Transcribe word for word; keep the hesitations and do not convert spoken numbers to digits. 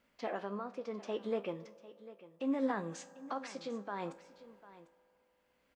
of a multidentate ligand. In the lungs, oxygen binds